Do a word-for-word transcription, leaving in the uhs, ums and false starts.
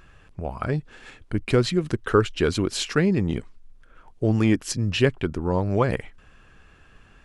Why? Because you have the cursed Jesuit strain in you, only it's injected the wrong way.